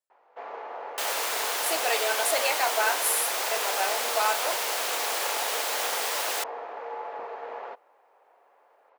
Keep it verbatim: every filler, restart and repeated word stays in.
Sí, pero yo no sería capaz de matar a un pato.